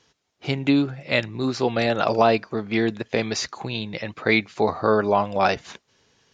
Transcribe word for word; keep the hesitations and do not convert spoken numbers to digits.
Hindu and Musalman alike revered the famous queen and prayed for her long life.